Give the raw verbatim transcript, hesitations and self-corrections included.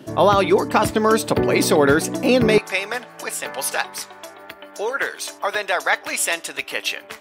Allow your customers to place orders and make payment with simple steps. Orders are then directly sent to the kitchen,